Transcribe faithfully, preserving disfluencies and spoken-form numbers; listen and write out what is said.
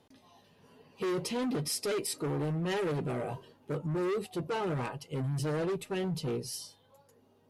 He attended state school in Maryborough but moved to Ballarat in his early twenties.